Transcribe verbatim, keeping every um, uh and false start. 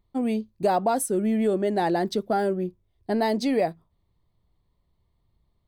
nri ga-agbasorịrị omenala nchekwa nri na Naịjirịa.